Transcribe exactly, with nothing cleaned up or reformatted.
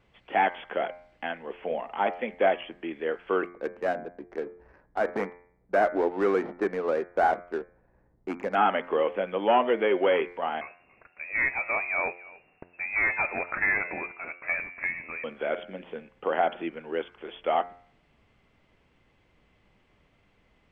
tax cut and reform. I think that should be their first agenda, because I think that will really stimulate faster economic growth. And the longer they wait, Brian, investments and perhaps even risk the stock